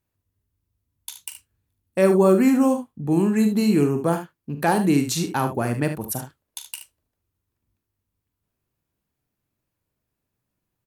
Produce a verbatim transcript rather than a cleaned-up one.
Ẹ̀wọ̀ rírò bụ nri ndị Yoruba nke a na-eji agwa emepụta.